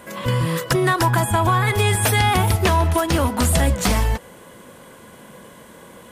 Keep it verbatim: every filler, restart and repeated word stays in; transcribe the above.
namukasa wandise no ponyo gusajja